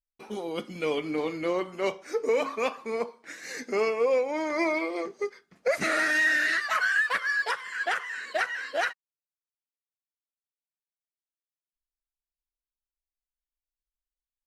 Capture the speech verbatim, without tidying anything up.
Oh, no, no, no, no. Oh, oh, oh.